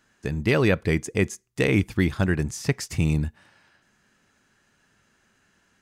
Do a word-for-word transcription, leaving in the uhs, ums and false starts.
In daily updates, it's day three hundred sixteen.